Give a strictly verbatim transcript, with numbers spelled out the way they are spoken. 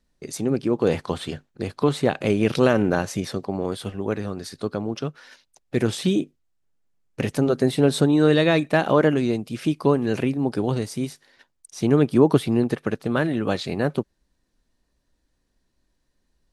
eh, si no me equivoco, de Escocia. De Escocia e Irlanda, sí, son como esos lugares donde se toca mucho. Pero sí, prestando atención al sonido de la gaita, ahora lo identifico en el ritmo que vos decís. Si no me equivoco, si no interpreté mal, el vallenato.